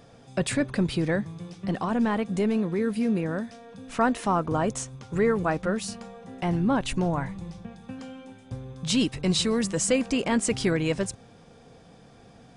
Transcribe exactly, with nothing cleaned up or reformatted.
a trip computer, an automatic dimming rear view mirror, front fog lights, rear wipers, and much more. Jeep ensures the safety and security of its